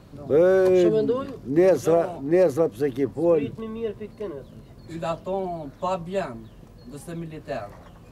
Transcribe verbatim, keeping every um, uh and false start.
Nesra pse ki fol. Spirit më mirë këtë kënë. Il attend pas bien de ces militaires.